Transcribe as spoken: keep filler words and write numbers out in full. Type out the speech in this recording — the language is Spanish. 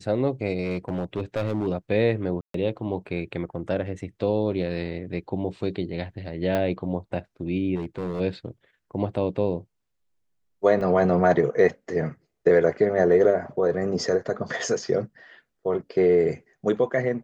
Pensando que como tú estás en Budapest, me gustaría como que, que me contaras esa historia de, de cómo fue que llegaste allá y cómo está tu vida y todo eso. ¿Cómo ha estado todo? Bueno, bueno, Mario, este, de verdad que me alegra poder iniciar esta conversación porque muy poca gente